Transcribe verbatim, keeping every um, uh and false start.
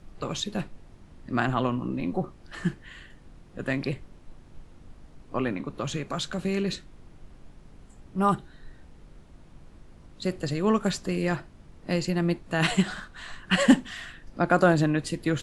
katsoa sitä. Ja mä en halunnut niinku, jotenkin, oli niinku tosi paska fiilis. No, sitten se julkaistiin ja ei siinä mitään. Mä katsoin sen nyt sit just